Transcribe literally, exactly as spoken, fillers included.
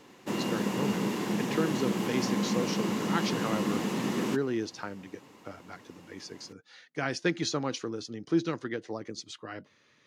this very moment. In terms of basic social interaction, however, it really is time to get uh, back to the basics. Uh, guys, thank you so much for listening. Please don't forget to like and subscribe.